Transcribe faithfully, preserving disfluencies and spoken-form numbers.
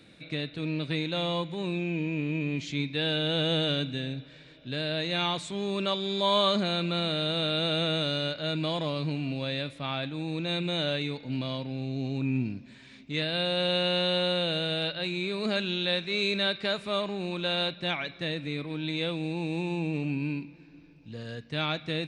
غلاظ شداد لا يعصون الله ما أمرهم ويفعلون ما يؤمرون يا أيها الذين كفروا لا تعتذروا اليوم لا تعتذروا